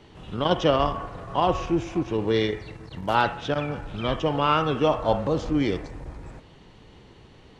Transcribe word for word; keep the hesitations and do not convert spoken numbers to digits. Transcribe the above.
न च अशुश्रूषवे वाच्यं न च मां च अभ्यसूयते।